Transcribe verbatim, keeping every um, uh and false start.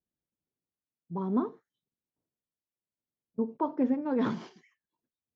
만화? 욕밖에 생각이 안 나요.